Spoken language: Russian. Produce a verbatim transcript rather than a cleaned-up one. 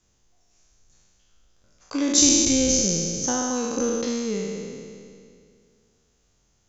включи песни самые крутые